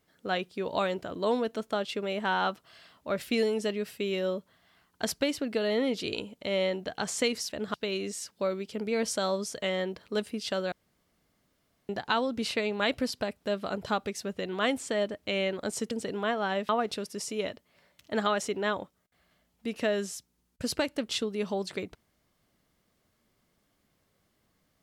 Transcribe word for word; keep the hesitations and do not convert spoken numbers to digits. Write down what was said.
like you aren't alone with the thoughts you may have or feelings that you feel. A space with good energy and a safe space where we can be ourselves and live with each other. And I will be sharing my perspective on topics within mindset and on situations in my life, how I chose to see it and how I see it now. Because perspective truly holds great